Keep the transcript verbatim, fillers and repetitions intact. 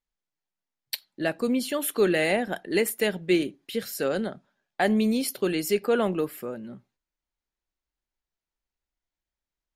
La Commission scolaire Lester B. Pearson administre les écoles anglophones.